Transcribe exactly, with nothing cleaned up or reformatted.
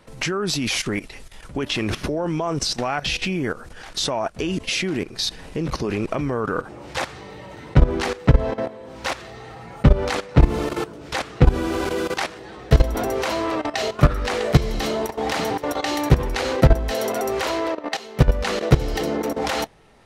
Jersey Street, which in four months last year saw eight shootings, including a murder.